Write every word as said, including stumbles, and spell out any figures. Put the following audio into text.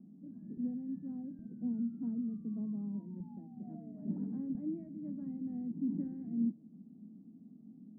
women's rights and kindness above all and respect to everyone. Um, I'm here because I am a teacher and